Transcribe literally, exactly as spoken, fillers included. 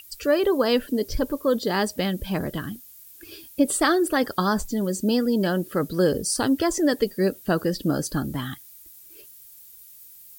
strayed away from the typical jazz band paradigm. It sounds like Austin was mainly known for blues, so I'm guessing that the group focused most on that.